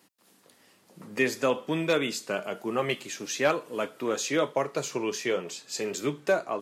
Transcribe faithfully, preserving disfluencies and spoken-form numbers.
Des del punt de vista econòmic i social, l'actuació aporta solucions, sens dubte, al